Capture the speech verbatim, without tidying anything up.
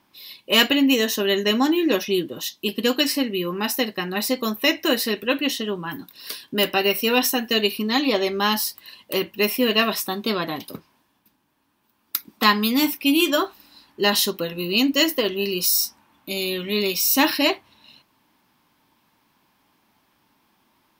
He aprendido sobre el demonio en los libros, y creo que el ser vivo más cercano a ese concepto es el propio ser humano. Me pareció bastante original y además el precio era bastante barato. También he adquirido Las supervivientes de Ulrich eh, Sage,